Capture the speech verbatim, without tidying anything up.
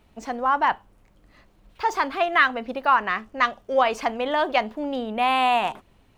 ฉันว่าแบบถ้าฉันให้นางเป็นพิธีกรนะนางอวยฉันไม่เลิกยันพรุ่งนี้แน่